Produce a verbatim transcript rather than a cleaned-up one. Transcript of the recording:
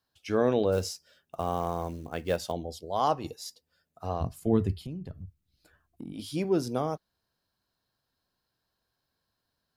journalists, um, I guess almost lobbyists uh, for the kingdom. He was not